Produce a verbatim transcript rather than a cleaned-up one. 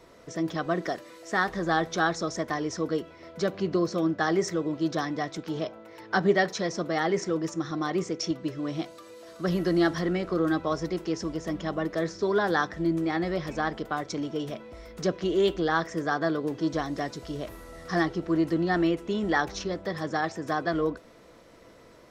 संख्या बढ़कर सात हजार चार सौ सैतालीस हो गई, जबकि दो सौ उनतालीस लोगों की जान जा चुकी है। अभी तक छह सौ बयालीस लोग इस महामारी से ठीक भी हुए हैं। वहीं दुनिया भर में कोरोना पॉजिटिव केसों की संख्या बढ़कर सोलह लाख निन्यानवे हजार के पार चली गई है, जबकि एक लाख से ज्यादा लोगों की जान जा चुकी है। हालांकि पूरी दुनिया में तीन लाख छिहत्तर हजार से ज्यादा लोग